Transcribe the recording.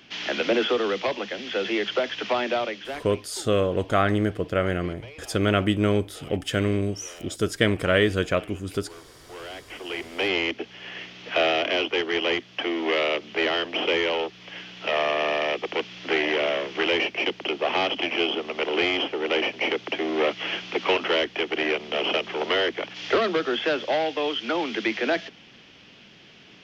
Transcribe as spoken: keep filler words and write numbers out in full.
Chod s lokálními potravinami. Chceme nabídnout občanům v Ústeckém kraji, začátku v Ústeckém Durenberger says all those known to be connected